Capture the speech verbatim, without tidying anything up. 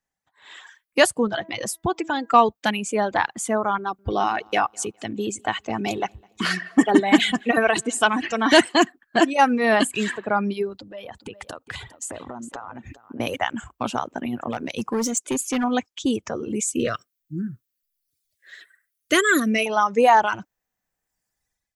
Jos kuuntelet meitä Spotifyn kautta, niin sieltä seuraa nappulaa ja sitten viisi tähteä meille tälleen nöyrästi sanottuna. Ja myös Instagram, YouTube ja TikTok seurantaan meidän osalta, niin olemme ikuisesti sinulle kiitollisia. Mm. Tänään meillä on vieraana